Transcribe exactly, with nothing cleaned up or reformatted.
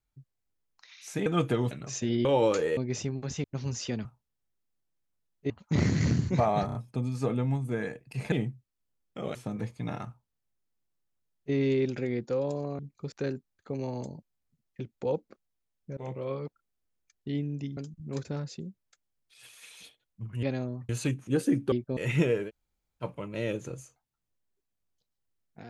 Sí, no te gusta, ¿no? Sí, Joder. como que sin música no funciona. Eh, Va, entonces hablemos de... ¿Qué género? No, bueno, antes que nada. El reggaetón, gusta el, como el pop, el Pop. rock, indie, me gusta así. Oye, Ya no. yo soy, yo soy todo Y como, japonesas.